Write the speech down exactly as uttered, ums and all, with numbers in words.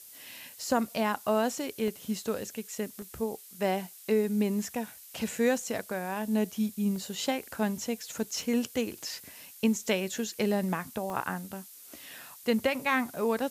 som er også et historisk eksempel på, hvad øh, mennesker kan føres til at gøre, når de i en social kontekst får tildelt en status eller en magt over andre. Den dengang